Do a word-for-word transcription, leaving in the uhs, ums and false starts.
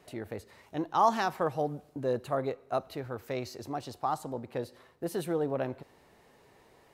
to your face. And I'll have her hold the target up to her face as much as possible because this is really what I'm